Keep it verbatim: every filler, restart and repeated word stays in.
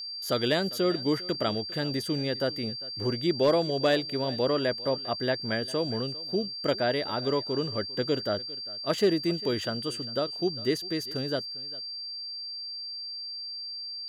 सगल्यांत चड गोश्ट प्रामुख्यान दिसून येता ती, भुरगीं बरो मोबायल किंवा बरो लॅपटॉप आपल्याक मेळचो म्हणून खूब प्रकारे आग्रो करून हट्ट करतात, अशे रितीन पयशांचो सुद्दां खूब देस्पेस थंय जाता.